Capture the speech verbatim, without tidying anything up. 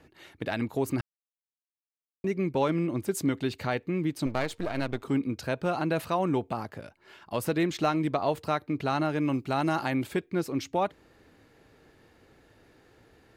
Mit einem großen Bäumen und Sitzmöglichkeiten, wie zum Beispiel einer begrünten Treppe an der Frauenlobbarke. Außerdem schlagen die beauftragten Planerinnen und Planer einen Fitness- und Sport